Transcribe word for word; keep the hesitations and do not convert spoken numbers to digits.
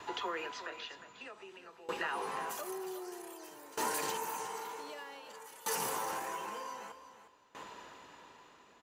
Laboratory inspection. You're beaming aboard now. Yikes.